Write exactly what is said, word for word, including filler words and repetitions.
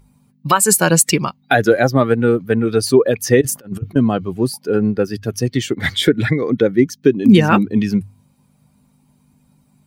Was ist da das Thema? Also erstmal, wenn du, wenn du das so erzählst, dann wird mir mal bewusst, dass ich tatsächlich schon ganz schön lange unterwegs bin in, ja. diesem, in diesem